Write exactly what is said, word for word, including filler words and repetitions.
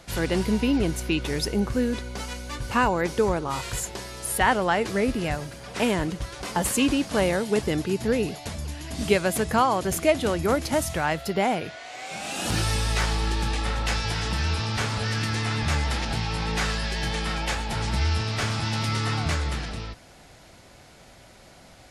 Comfort and convenience features include powered door locks, satellite radio, and a C D player with M P three. Give us a call to schedule your test drive today.